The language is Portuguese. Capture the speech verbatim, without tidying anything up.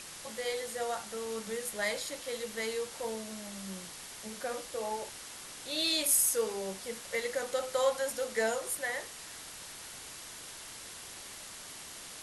O deles, eu, do, do Slash, que ele veio com um cantor. Isso! Que ele cantou todas do Guns, né?